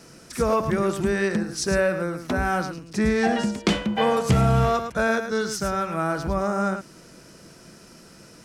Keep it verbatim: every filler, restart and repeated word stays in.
Scorpios with seven thousand tears rose up at the sunrise one.